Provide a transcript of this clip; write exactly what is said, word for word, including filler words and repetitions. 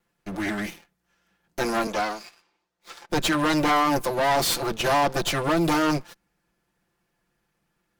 weary and run down. That you're run down at the loss of a job, that you're run down